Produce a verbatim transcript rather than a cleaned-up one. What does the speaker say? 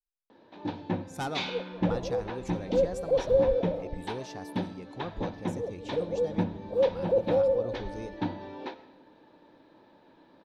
سلام، من شهریار چورکچی هستم و شما اپیزود شصت و یک پادکست تکی رو میشنوید. مربوط به اخبار حوزه